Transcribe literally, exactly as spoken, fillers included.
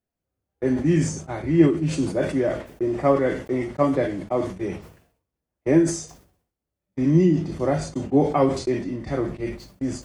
And these are real issues that we are encounter, encountering out there. Hence, the need for us to go out and interrogate these